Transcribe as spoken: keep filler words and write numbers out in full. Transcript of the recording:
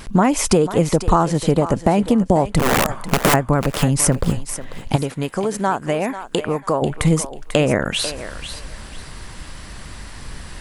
My stake is deposited at the bank in Baltimore, replied Barbicane simply. And if Nicholl is not there, it will go to his heirs.